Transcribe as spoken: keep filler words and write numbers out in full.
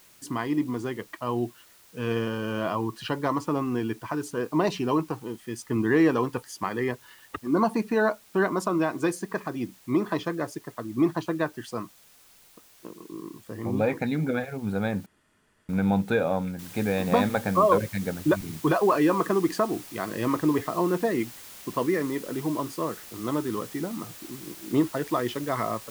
إسماعيلي بمزاجك أو آآ أو تشجّع مثلًا الاتحاد الس ماشي لو أنت في في إسكندرية، لو أنت في الإسماعيلية، إنما في فِرَق فِرَق مثلًا زي السكة الحديد، مين هيشجّع السكة الحديد؟ مين هيشجّع الترسانة؟ فاهمني؟ والله كان ليهم جماهيرهم زمان، من المنطقة من ال كده يعني، أيام ما كان آه، الدوري كان لأ جماهيري. ولأ وأيام ما كانوا بيكسبوا، يعني أيام ما كانوا بيحققوا نتايج، وطبيعي إن يبقى ليهم أنصار، إنما دلوقتي لأ، ما مين هيطلع يشجّع ف